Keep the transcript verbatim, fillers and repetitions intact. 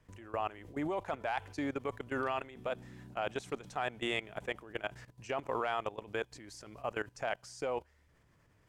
Deuteronomy. We will come back to the book of Deuteronomy, but uh, just for the time being, I think we're going to jump around a little bit to some other texts. So